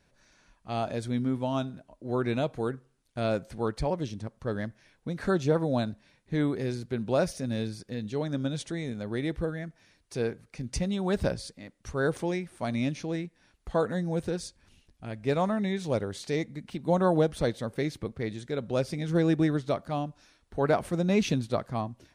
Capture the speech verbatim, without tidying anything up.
Uh, as we move onward and upward uh, through our television t- program, we encourage everyone who has been blessed and is enjoying the ministry and the radio program to continue with us prayerfully, financially, partnering with us. Uh, get on our newsletter. Stay, keep going to our websites and our Facebook pages. Go to blessing israeli believers dot com, poured out for the nations dot com.